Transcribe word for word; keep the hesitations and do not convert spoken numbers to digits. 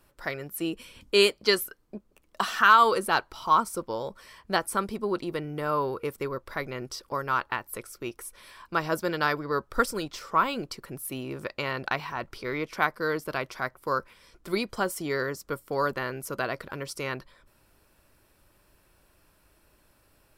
pregnancy. It just, how is that possible that some people would even know if they were pregnant or not at six weeks? My husband and I, we were personally trying to conceive, and I had period trackers that I tracked for three plus years before then so that I could understand